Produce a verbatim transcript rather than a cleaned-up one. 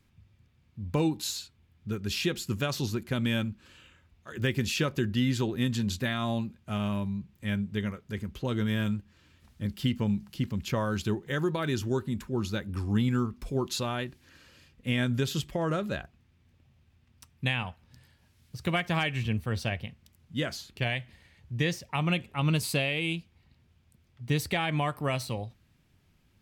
boats, the, the ships, the vessels that come in, they can shut their diesel engines down, um, and they're gonna they can plug them in and keep them keep them charged. They're, everybody is working towards that greener port side, and this is part of that. Now, let's go back to hydrogen for a second. Yes. Okay. This I'm gonna I'm gonna say this guy Mark Russell